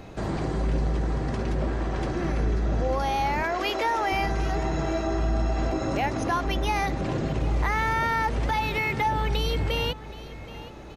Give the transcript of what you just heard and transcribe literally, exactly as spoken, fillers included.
Where are we going? We aren't stopping yet. Ah, spider, don't eat me.